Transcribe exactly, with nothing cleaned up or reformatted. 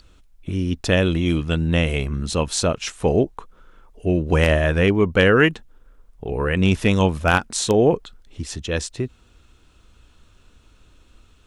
He tell you the names of such folk, or where they were buried, or anything of that sort?" he suggested.